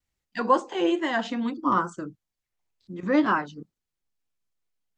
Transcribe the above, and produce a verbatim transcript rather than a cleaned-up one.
Eu gostei, velho. Achei muito massa. De verdade.